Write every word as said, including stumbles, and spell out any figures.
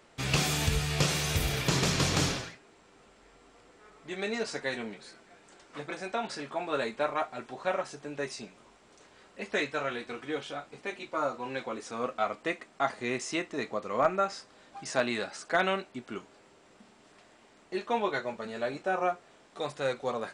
Bienvenidos a Cairo Music. Les presentamos el combo de la guitarra Alpujarra setenta y cinco. Esta guitarra electrocriolla está equipada con un ecualizador Artec A G E siete de cuatro bandas y salidas Canon y plug. El combo que acompaña a la guitarra consta de cuerdas